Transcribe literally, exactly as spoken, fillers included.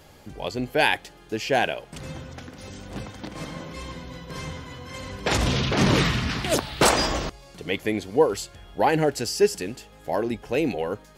He was, in fact, the Shadow. To make things worse, Reinhardt's assistant, Farley Claymore,